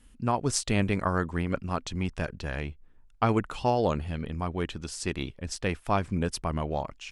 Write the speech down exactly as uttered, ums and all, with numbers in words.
Notwithstanding our agreement not to meet that day, I would call on him in my way to the city and stay five minutes by my watch.